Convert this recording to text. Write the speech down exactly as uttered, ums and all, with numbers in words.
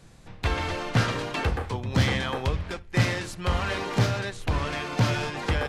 But when I woke up this morning,